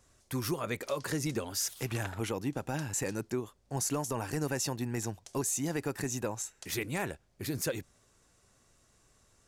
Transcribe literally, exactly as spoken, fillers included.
Toujours avec Oak Résidence. Eh bien, aujourd'hui, papa, c'est à notre tour. On se lance dans la rénovation d'une maison, aussi avec Oak Résidence. Génial. Je ne savais pas.